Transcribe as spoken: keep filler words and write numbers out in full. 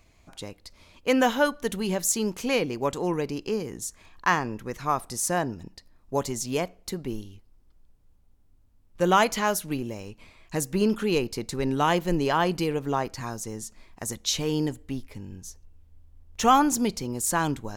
subject, in the hope that we have seen clearly what already is, and, with half discernment, what is yet to be. The Lighthouse Relay has been created to enliven the idea of lighthouses as a chain of beacons, transmitting a sound wave